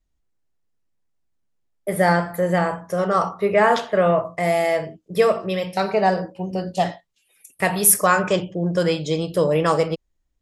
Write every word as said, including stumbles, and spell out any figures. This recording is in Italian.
Esatto, esatto. No, più che altro eh, io mi metto anche dal punto, cioè capisco anche il punto dei genitori, no? Che